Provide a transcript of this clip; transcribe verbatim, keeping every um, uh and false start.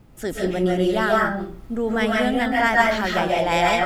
สื่อพิมพ์วันนี้หรือยังรู้ไหมเรื่องนั้นกลายเป็นข่าวใหญ่แล้ว